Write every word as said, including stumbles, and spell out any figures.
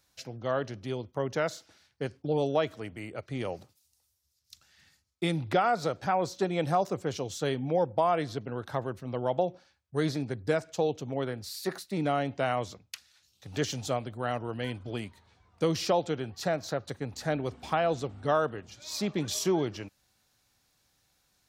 National Guard to deal with protests. It will likely be appealed. In Gaza, Palestinian health officials say more bodies have been recovered from the rubble, raising the death toll to more than sixty-nine thousand. Conditions on the ground remain bleak. Those sheltered in tents have to contend with piles of garbage, seeping sewage, and